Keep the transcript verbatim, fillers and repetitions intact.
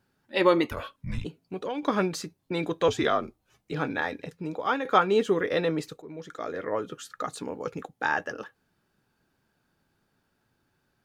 Ei voi mitään. Niin. Mutta onkohan sitten niinku tosiaan ihan näin, että niinku ainakaan niin suuri enemmistö kuin musikaalien roolituksesta katsomalla voisi niinku päätellä?